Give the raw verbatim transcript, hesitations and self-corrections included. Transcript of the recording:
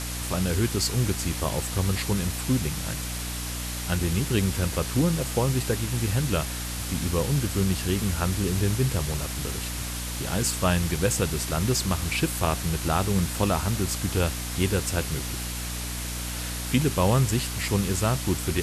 auf ein erhöhtes Ungeziferaufkommen schon im Frühling ein. An den niedrigen Temperaturen erfreuen sich dagegen die Händler, die über ungewöhnlich regen Handel in den Wintermonaten berichten. Die eisfreien Gewässer des Landes machen Schifffahrten mit Ladungen voller Handelsgüter jederzeit möglich. Viele Bauern sichten schon ihr Saatgut für die